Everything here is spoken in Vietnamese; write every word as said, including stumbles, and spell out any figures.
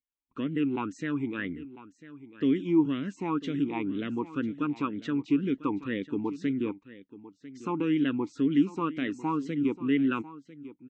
Có nên làm ét e o hình ảnh? Tối ưu hóa ét e o cho hình ảnh là một phần quan trọng trong chiến lược tổng thể của một doanh nghiệp. Sau đây là một số lý do tại sao doanh nghiệp nên làm